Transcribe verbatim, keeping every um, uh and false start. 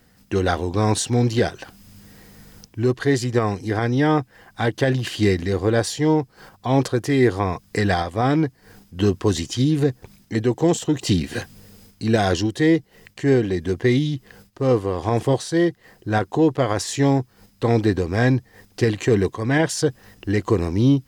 de l'arrogance mondiale. Le président iranien a qualifié les relations entre Téhéran et la Havane de positives et de constructives. Il a ajouté que les deux pays peuvent renforcer la coopération dans des domaines tels que le commerce, l'économie,